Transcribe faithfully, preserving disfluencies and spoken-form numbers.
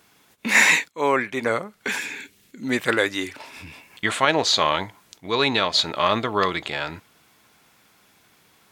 old, you know, mythology. Your final song, Willie Nelson, On the Road Again.